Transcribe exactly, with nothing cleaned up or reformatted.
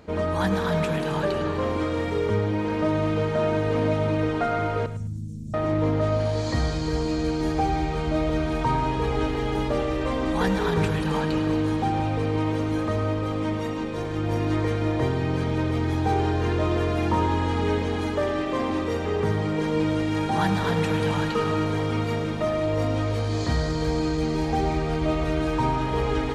one hundred Audio. one hundred Audio. one hundred Audio.